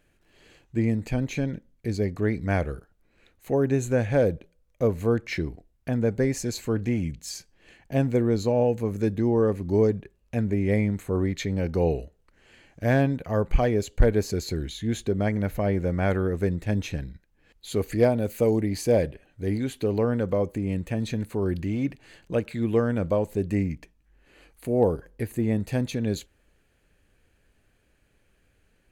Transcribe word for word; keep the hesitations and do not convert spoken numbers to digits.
The intention is a great matter, for it is the head of virtue and the basis for deeds, and the resolve of the doer of good and the aim for reaching a goal. And our pious predecessors used to magnify the matter of intention. Sufyan ath-Thawri said, they used to learn about the intention for a deed like you learn about the deed. For if the intention is